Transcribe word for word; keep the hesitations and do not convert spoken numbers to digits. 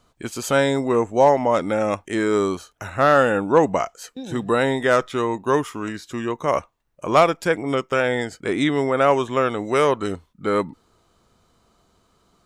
It's the same with Walmart now, is hiring robots mm. to bring out your groceries to your car. A lot of technical things that even when I was learning welding, the